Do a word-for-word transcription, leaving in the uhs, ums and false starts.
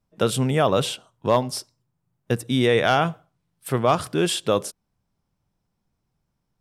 dat is nog niet alles, want het I A A verwacht dus dat